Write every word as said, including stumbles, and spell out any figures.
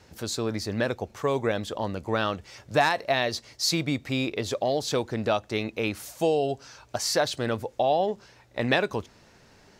facilities and medical programs on the ground. That as C B P is also conducting a full assessment of all and medical